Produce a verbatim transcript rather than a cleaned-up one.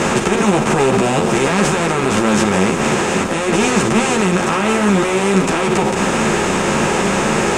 He's been to a Pro Bowl. He has that on his resume. And he has been an Iron Man type of